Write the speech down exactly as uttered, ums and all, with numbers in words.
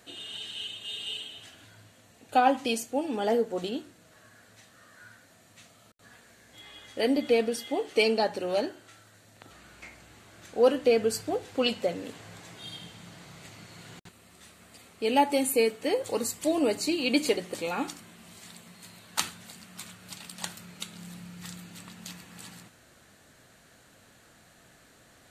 கால் teaspoon மிளகு பொடி, ரெண்டு டேபிள் ஸ்பூன் தேங்காய் துருவல், ஒரு டேபிள் ஸ்பூன் புளி தண்ணி எல்லாத்தையும் சேர்த்து ஒரு ஸ்பூன் வச்சு இடிச்சு எடுத்துக்கலாம்.